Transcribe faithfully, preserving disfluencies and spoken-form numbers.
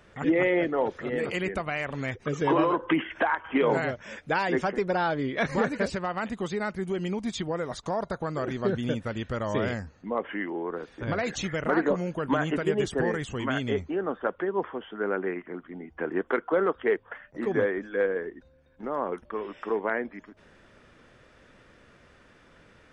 Pieno, pieno. E le taverne. Color pistacchio. Eh. Dai, fate bravi. Guardi che se va avanti così in altri due minuti ci vuole la scorta quando arriva il Vinitaly, però. Sì. Eh. Ma figurati. Ma lei ci verrà dico, comunque al Vinitaly ad esporre i suoi ma vini? Io non sapevo fosse della Lega il Vinitaly, è per quello che il, il, il no, il, pro, il Provine di